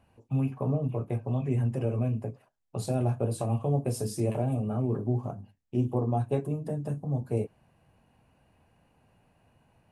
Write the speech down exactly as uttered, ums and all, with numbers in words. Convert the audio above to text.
muy común porque es como te dije anteriormente. O sea, las personas como que se cierran en una burbuja y por más que tú intentes como que